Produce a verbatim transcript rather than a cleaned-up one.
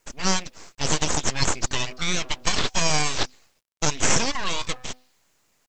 one as other situations can be, but therefore, in general, the